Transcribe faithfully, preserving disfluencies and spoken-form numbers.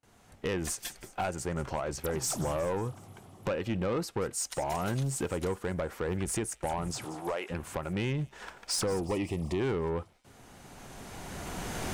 is, as its name implies, very slow. But if you notice where it spawns, if I go frame by frame, you can see it spawns right in front of me. So what you can do